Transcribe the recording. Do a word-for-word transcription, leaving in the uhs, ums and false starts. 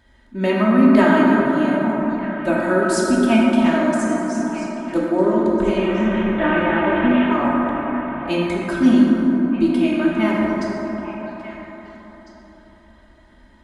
Memory died in him, the hurts became calluses, the world pain died out of his heart, and to cling became a habit.